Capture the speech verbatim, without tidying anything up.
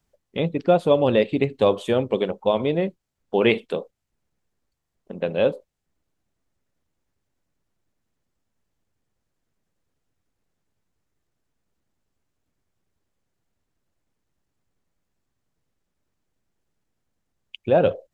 En este caso vamos a elegir esta opción porque nos conviene por esto, ¿entendés? Claro.